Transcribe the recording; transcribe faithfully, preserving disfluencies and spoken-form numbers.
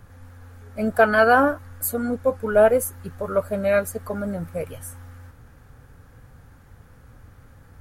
En Canadá son muy populares y por lo general se comen en ferias.